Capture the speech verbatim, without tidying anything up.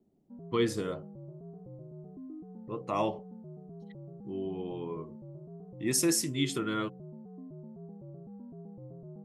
Pois é, total. O... Isso é sinistro, né?